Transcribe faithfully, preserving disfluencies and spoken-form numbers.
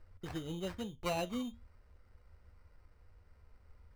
Is it interesting, Daddy?